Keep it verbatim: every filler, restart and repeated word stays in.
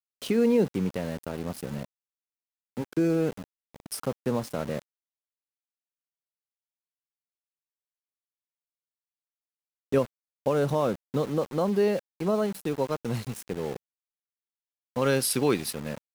吸入器みたいなやつありますよね。僕、使ってました、あれ。いや、あれ、はい。な、な、なんで、未だにちょっとよくわかってないんですけど、あれ、すごいですよね。